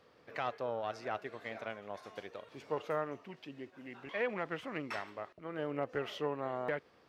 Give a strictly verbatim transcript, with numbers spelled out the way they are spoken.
mercato asiatico che entra nel nostro territorio. Si sposteranno tutti gli equilibri. È una persona in gamba, non è una persona